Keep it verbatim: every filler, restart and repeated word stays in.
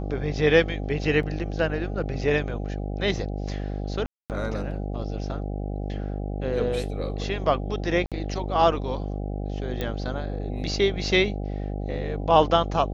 Beceremi becerebildiğimi zannediyorum da beceremiyormuşum. Neyse. Soruyorum hazırsan. Ee, şimdi bak bu direkt çok argo söyleyeceğim sana. Bir şey bir şey e, baldan tatlı.